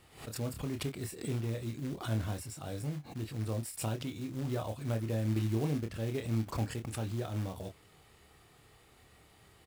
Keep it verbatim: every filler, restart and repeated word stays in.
Migrationspolitik ist in der E U ein heißes Eisen. Nicht umsonst zahlt die E U ja auch immer wieder Millionenbeträge, im konkreten Fall hier an Marokko.